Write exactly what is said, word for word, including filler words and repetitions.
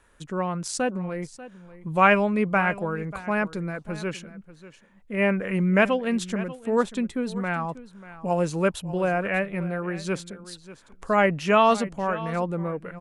drawn suddenly, violently backward, and clamped in that position, and a metal instrument forced into his mouth while his lips bled in their resistance, pried jaws apart and held them open.